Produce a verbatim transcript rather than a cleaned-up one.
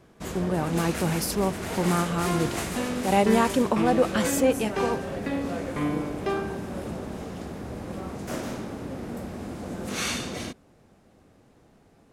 Funguje, on má i to heslo, pomáhá lidem, které v nějakém ohledu asi jako